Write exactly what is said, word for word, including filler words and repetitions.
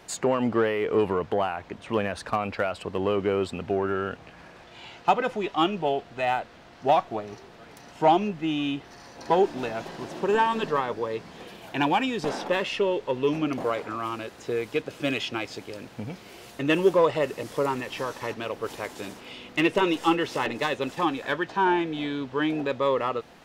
storm gray over a black. It's really nice contrast with the logos and the border. How about if we unbolt that walkway from the boat lift? Let's put it out on the driveway, and I want to use a special aluminum brightener on it to get the finish nice again. Mm-hmm. And then we'll go ahead and put on that shark hide metal protectant. And it's on the underside. And guys, I'm telling you, every time you bring the boat out of